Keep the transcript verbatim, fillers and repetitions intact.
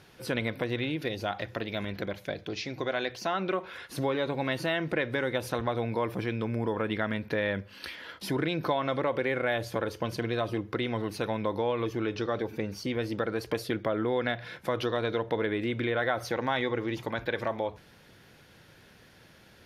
che in fase di difesa è praticamente perfetto. Cinque per Alexandro, svogliato come sempre. È vero che ha salvato un gol facendo muro praticamente sul Rincon, però per il resto ha responsabilità sul primo, sul secondo gol, sulle giocate offensive, si perde spesso il pallone, fa giocate troppo prevedibili. Ragazzi, ormai io preferisco mettere Frabotta.